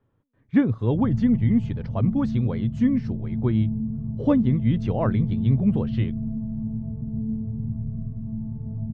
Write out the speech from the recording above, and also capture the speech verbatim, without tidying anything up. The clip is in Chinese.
任何未经允许的传播行为均属违规。欢迎与九二零影音工作室